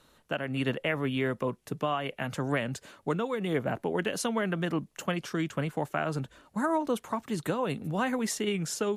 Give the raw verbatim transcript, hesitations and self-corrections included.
that are needed every year, both to buy and to rent. We're nowhere near that, but we're somewhere in the middle, twenty-three, twenty-four thousand. Where are all those properties going? Why are we seeing so